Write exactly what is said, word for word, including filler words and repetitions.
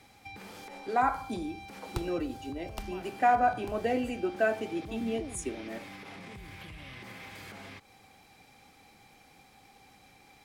La I, in origine, indicava i modelli dotati di iniezione.